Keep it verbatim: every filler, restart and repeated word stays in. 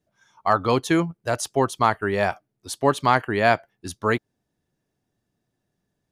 our go-to, that's Sports Mockery app. The Sports Mockery app is breaking